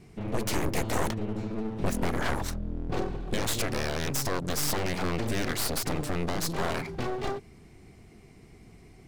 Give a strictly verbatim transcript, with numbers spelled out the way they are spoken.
We can't get that with better health. Yesterday I installed this Sony Home Theater system from Best Buy.